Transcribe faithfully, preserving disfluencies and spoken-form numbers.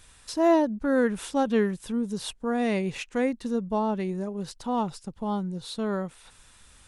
Sad bird fluttered through the spray straight to the body that was tossed upon the surf.